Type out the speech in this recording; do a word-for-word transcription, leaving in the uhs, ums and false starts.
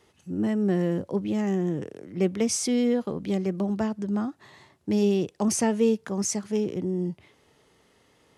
même euh, ou bien les blessures, ou bien les bombardements. Mais on savait qu'on servait une,